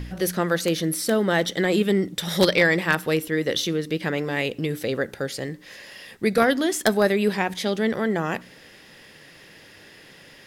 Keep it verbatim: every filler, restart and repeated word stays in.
this conversation so much, and I even told Erin halfway through that she was becoming my new favorite person. Regardless of whether you have children or not,